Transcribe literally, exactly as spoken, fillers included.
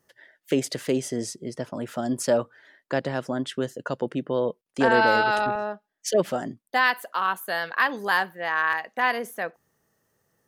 face-to-face is, is definitely fun. So got to have lunch with a couple people the other uh, day, which was so fun. That's awesome. I love that. That is so cool.